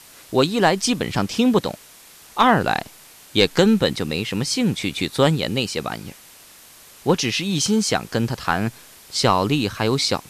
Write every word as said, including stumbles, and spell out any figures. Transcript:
我一来基本上听不懂，二来也根本就没什么兴趣去钻研那些玩意儿。我只是一心想跟他谈小丽还有小